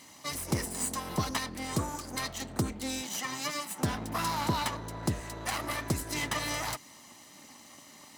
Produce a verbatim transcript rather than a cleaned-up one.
Если снова наберу, значит в груди еще есть напал.